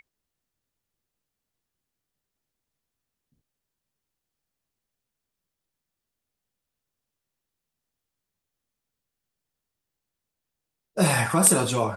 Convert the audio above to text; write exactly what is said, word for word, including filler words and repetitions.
Eh, qua se la gioca.